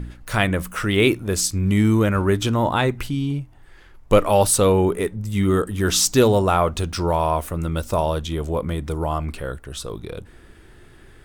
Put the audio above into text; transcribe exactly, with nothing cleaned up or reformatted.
kind of create this new and original I P, but also it, you're you're still allowed to draw from the mythology of what made the ROM character so good.